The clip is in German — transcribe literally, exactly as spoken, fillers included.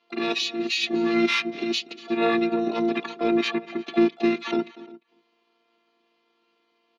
Association ist die Vereinigung amerikanischer Kulturgüter.